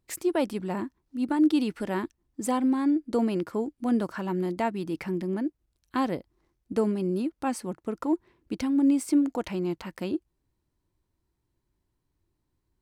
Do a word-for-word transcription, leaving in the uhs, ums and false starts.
टेक्सनि बायदिब्ला, बिबानगिरिफोरा जार्मान डमेइनखौ बन्द खालामनो दाबि दैखांदोंमोन आरो डमेइननि पासवर्डफोरखौ बिथांमोन्निसिम गथायनो थाखाय